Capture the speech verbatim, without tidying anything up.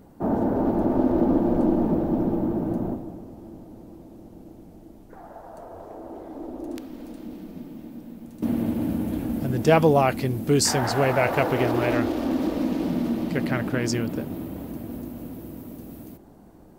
And the Devil Lock can boost things way back up again later. Get kind of crazy with it.